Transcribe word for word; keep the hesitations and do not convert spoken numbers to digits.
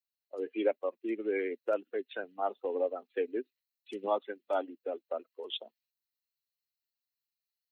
a decir a partir de tal fecha en marzo habrá aranceles si no hacen tal y tal, tal cosa.